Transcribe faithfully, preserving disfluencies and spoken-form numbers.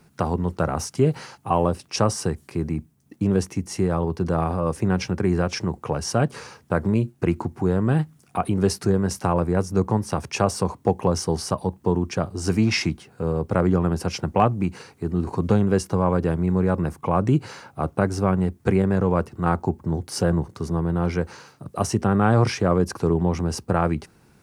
tá hodnota rastie, ale v čase, kedy investície alebo teda finančné trhy začnú klesať, tak my prikupujeme a investujeme stále viac. Dokonca v časoch poklesov sa odporúča zvýšiť pravidelné mesačné platby, jednoducho doinvestovávať aj mimoriadne vklady a takzvané priemerovať nákupnú cenu. To znamená, že asi tá najhoršia vec, ktorú môžeme spraviť